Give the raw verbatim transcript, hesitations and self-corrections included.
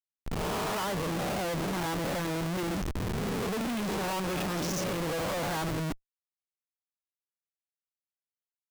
rising the economic needs, looking into longer-term sustainable programming